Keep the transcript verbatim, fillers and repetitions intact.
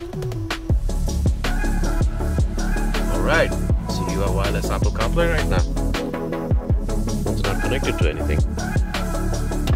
Alright, so you are wireless Apple CarPlay right now. It's not connected to anything.